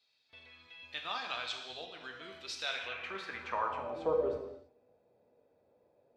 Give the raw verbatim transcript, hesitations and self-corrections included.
An ionizer will only remove the static electricity charge from the surface